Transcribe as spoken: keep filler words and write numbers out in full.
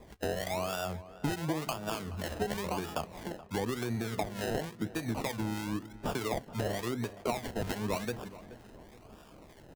Limbung tangan, comme ça. Lalu limbung tangan, itu bisa di silap dari nektar pembangunan.